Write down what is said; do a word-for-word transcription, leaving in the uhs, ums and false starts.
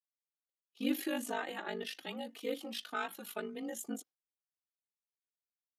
Hierfür sah er eine strenge Kirchenstrafe von mindestens